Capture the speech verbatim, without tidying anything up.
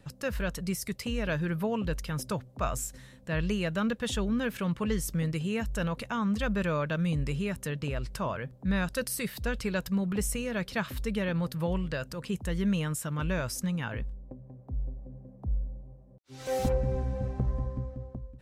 för att diskutera hur våldet kan stoppas, där ledande personer från Polismyndigheten och andra berörda myndigheter deltar. Mötet syftar till att mobilisera kraftigare mot våldet och hitta gemensamma lösningar.